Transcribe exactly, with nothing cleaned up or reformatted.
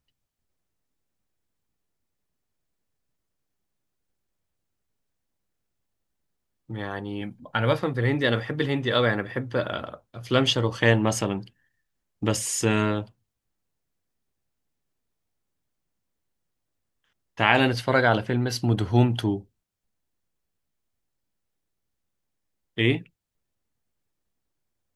يعني انا بفهم في الهندي، انا بحب الهندي قوي، يعني بحب آه، افلام شاروخان مثلا. بس آه، تعالى نتفرج على فيلم اسمه دهوم تو. ايه؟